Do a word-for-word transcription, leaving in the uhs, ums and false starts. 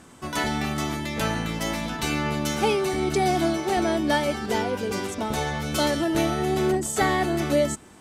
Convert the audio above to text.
Hey, we're gentle women, light, lively and small, but when we're in the saddle, we're